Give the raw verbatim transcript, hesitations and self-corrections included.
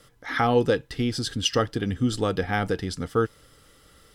how that taste is constructed and who's allowed to have that taste in the first.